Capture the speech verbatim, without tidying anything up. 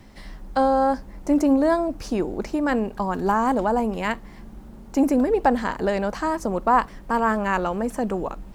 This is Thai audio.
เออจริงๆเรื่องผิวที่มันอ่อนล้าหรือว่าอะไรอย่างเงี้ยจริงๆไม่มีปัญหาเลยเนาะถ้าสมมติว่าตารางงานเราไม่สะดวก